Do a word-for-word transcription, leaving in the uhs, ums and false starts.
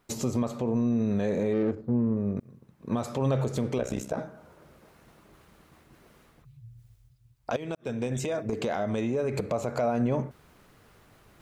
esto es más por un, eh, un más por una cuestión clasista. Hay una tendencia de que a medida de que pasa cada año